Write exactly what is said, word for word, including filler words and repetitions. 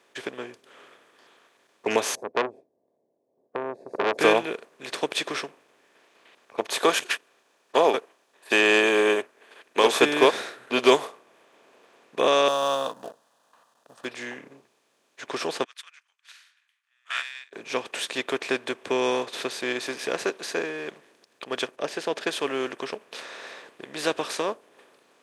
j'ai fait de ma vie. Comment ça s'appelle? Ça s'appelle Les Trois Petits Cochons. Trois Petits Cochons? Oh ouais. C'est... Bah, bah vous faites quoi dedans? Bah... Bon. On fait du... Du cochon, ça va de soi, du coup. Genre tout ce qui est côtelettes de porc, tout ça, c'est c'est assez... c'est... Comment dire? Assez centré sur le, le cochon. Mais mis à part ça...